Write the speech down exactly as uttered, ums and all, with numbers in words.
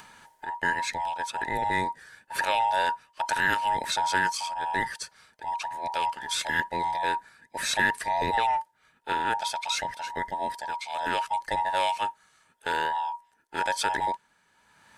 Er is een categorie vreemde gedraging of sensaties in de lucht. Dan moet je bijvoorbeeld denken aan sleepwonderen of sleepvermomming. Uh, dus dat je soms dus ook hoofd dat je heel erg niet kan bewegen. Uh, uh, dat soort dingen.